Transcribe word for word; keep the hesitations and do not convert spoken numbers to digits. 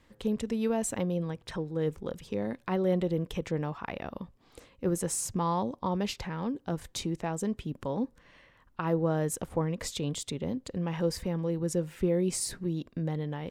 came to the U S, I mean like to live, live here, I landed in Kidron, Ohio. It was a small Amish town of two thousand people. I was a foreign exchange student, and my host family was a very sweet Mennonite